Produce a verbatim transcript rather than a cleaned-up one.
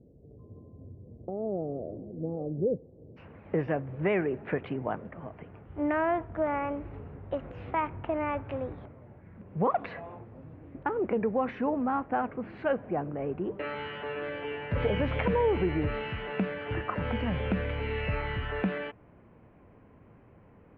Oh, now this is a very pretty one, Dorothy. No, Gran. It's fat and ugly. What? I'm going to wash your mouth out with soap, young lady. Whatever's come over you?